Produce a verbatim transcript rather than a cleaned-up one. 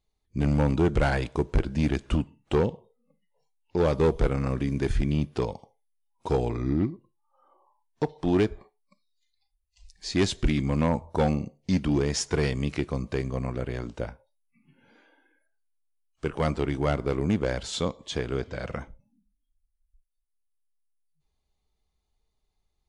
Nel mondo ebraico per dire tutto o adoperano l'indefinito kol oppure si esprimono con i due estremi che contengono la realtà. Per quanto riguarda l'universo, cielo e terra.